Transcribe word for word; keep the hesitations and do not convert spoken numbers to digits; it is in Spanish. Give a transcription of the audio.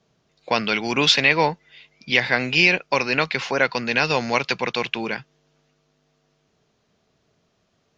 Cuando el gurú se negó, Jahangir ordenó que fuera condenado a muerte por tortura.